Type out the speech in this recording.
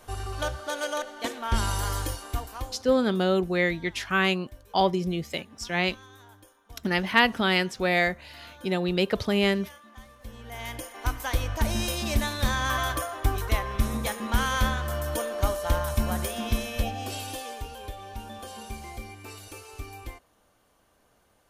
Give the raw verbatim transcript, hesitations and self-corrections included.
Still in a mode where you're trying all these new things, right? And I've had clients where, you know, we make a plan